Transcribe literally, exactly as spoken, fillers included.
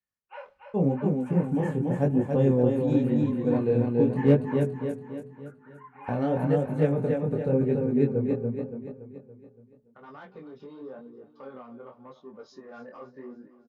هو موجود فيها في مصر اتحاد للطايرة وفي في كرة اليد. أنا في ناس كتير عامةً بتحب الطايرة جدًا، جدًا، جدًا. أنا معاك إن في يعني الطايرة عندنا في مصر، بس يعني قصدي ال